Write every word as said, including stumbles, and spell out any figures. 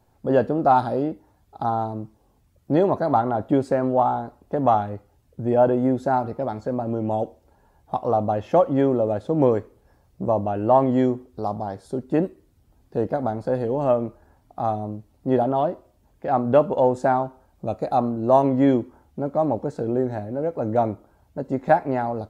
Bây giờ chúng ta hãy, à, nếu mà các bạn nào chưa xem qua cái bài The Other You Sao thì các bạn xem bài mười một, hoặc là bài Short You là bài số mười và bài Long You là bài số chín, thì các bạn sẽ hiểu hơn. À, như đã nói, cái âm double O sound và cái âm long U nó có một cái sự liên hệ nó rất là gần, nó chỉ khác nhau là